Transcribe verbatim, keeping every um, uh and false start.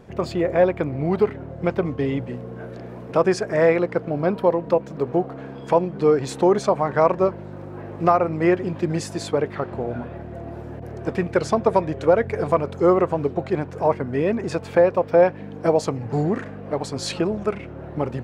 Dan zie je eigenlijk een moeder met een baby. Dat is eigenlijk het moment waarop dat de boek van de historische avant-garde naar een meer intimistisch werk gaat komen. Het interessante van dit werk en van het oeuvre van de boek in het algemeen is het feit dat hij, hij was een boer, hij was een schilder, maar die